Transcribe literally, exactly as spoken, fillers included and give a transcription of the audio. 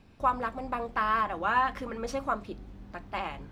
ความรักมันบังตาแต่ว่าคือมันไม่ใช่ความผิดตั๊กแตน